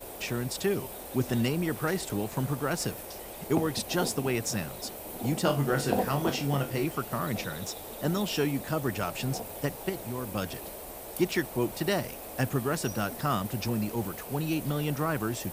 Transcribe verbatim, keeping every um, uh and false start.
insurance too, with the Name Your Price tool from Progressive. It works just the way it sounds. You tell Progressive how much you want to pay for car insurance, and they'll show you coverage options that fit your budget. Get your quote today at progressive dot com to join the over twenty-eight million drivers who